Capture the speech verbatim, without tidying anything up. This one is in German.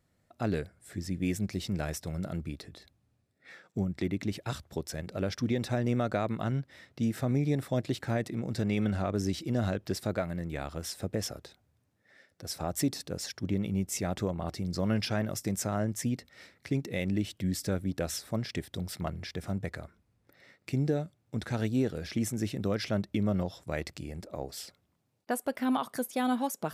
alle für sie wesentlichen Leistungen anbietet. Und lediglich acht Prozent aller Studienteilnehmer gaben an, die Familienfreundlichkeit im Unternehmen habe sich innerhalb des vergangenen Jahres verbessert. Das Fazit, das Studieninitiator Martin Sonnenschein aus den Zahlen zieht, klingt ähnlich düster wie das von Stiftungsmann Stefan Becker. Kinder und Karriere schließen sich in Deutschland immer noch weitgehend aus. Das bekam auch Christiane Hosbach